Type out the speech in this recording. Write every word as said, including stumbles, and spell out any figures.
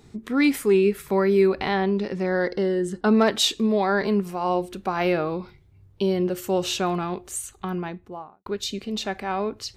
briefly for you, and there is a much more involved bio in the full show notes on my blog, which you can check out